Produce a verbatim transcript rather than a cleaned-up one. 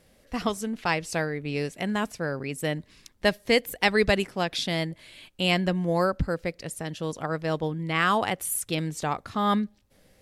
thousand five-star reviews, and that's for a reason. The Fits Everybody collection and the More Perfect Essentials are available now at skims dot com.